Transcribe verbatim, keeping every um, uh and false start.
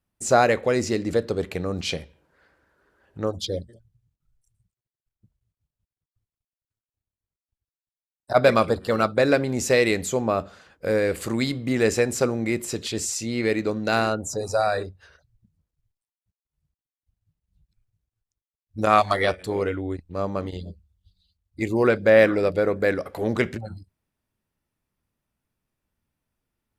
Pensare a quale sia il difetto perché non c'è. Non c'è. Vabbè, ma perché è una bella miniserie, insomma, eh, fruibile, senza lunghezze eccessive, ridondanze, sai? No, ma che attore lui, mamma mia. Il ruolo è bello, davvero bello. Comunque il primo...